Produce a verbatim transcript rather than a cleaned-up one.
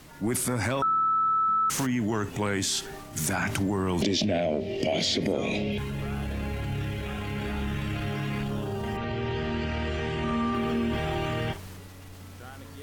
With the hell-free workplace, that world is now possible.